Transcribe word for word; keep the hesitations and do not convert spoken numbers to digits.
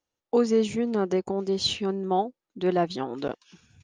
aux usines de conditionnement de la viande.